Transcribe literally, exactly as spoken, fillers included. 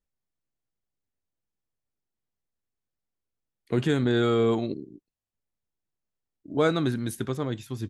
Ok, mais euh, on- ouais, non, mais, mais c'était pas ça ma question. C'est